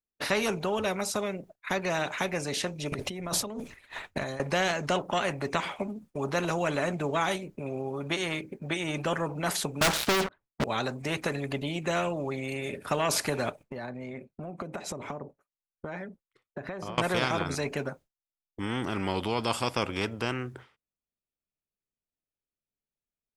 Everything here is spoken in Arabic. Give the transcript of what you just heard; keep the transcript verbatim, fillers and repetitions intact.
تخيل دولة مثلا حاجة حاجة زي شات جي بي تي مثلا. آه، ده ده القائد بتاعهم، وده اللي هو اللي عنده وعي، وبقي بقي يدرب نفسه بنفسه وعلى الداتا الجديدة، وخلاص كده يعني ممكن تحصل حرب. فاهم؟ تخيل اه سيناريو الحرب فعلا. زي كده. مم، الموضوع ده خطر جدا.